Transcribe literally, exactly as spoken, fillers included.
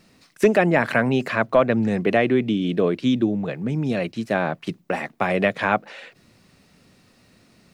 ซึ่งการหย่าครั้งนี้ครับก็ดำเนินไปได้ด้วยดีโดยที่ดูเหมือนไม่มีอะไรที่จะผิดแปลกไปนะครับ